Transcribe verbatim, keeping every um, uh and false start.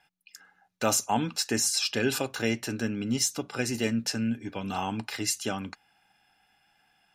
Das Amt des stellvertretenden Ministerpräsidenten übernahm Christian